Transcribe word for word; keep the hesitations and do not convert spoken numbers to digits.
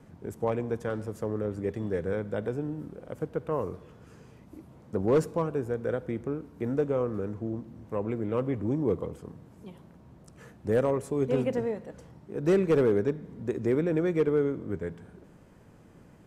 spoiling the chance of someone else getting there. That doesn't affect at all. The worst part is that there are people in the government who probably will not be doing work also. Yeah. They are also. They'll get away with it. They'll get away with it. They, they will anyway get away with it.